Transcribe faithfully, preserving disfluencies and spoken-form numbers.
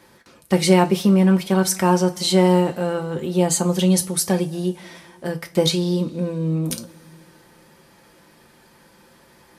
Takže já bych jim jenom chtěla vzkázat, že je samozřejmě spousta lidí, kteří